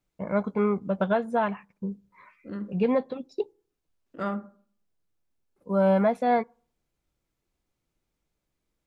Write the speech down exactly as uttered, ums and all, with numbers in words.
يعني انا كنت بتغذى على حاجتين: مم. الجبنه التركي، اه. ومثلا